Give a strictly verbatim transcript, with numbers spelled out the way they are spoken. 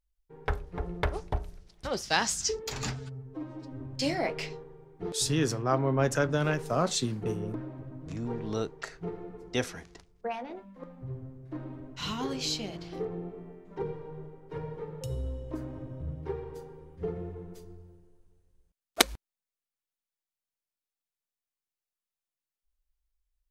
Oh, that was fast. Derek. She is a lot more my type than I thought she'd be. You look different. Brandon? Holy shit.